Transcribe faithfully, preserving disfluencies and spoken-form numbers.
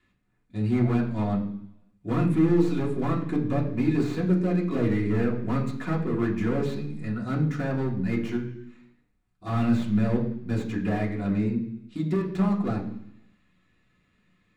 And he went on, "One feels that if one could but meet a sympathetic lady here, one's cup of rejoicing in untrammeled nature, honest Milt, Mister Daggett, I mean, he did talk like